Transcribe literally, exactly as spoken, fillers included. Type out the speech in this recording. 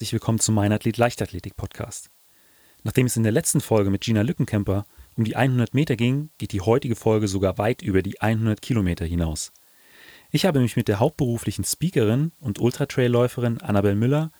Herzlich willkommen zum Meinathlet Leichtathletik Podcast. Nachdem es in der letzten Folge mit Gina Lückenkämper um die hundert Meter ging, geht die heutige Folge sogar weit über die hundert Kilometer hinaus. Ich habe mich mit der hauptberuflichen Speakerin und Ultratrailläuferin Annabel Müller